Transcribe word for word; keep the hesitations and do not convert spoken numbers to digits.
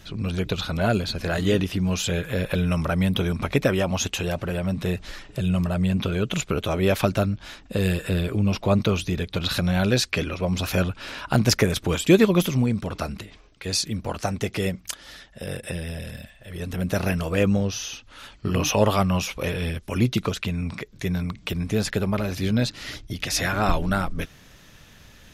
unos directores generales. Es decir, ayer hicimos eh, el nombramiento de un paquete, habíamos hecho ya previamente el nombramiento de otros, pero todavía faltan eh, eh, unos cuantos directores generales que los vamos a hacer antes que después. Yo digo que esto es muy importante, que es importante que eh, eh, evidentemente renovemos los órganos eh, políticos, quien, quien, quien tiene que tomar las decisiones, y que se haga una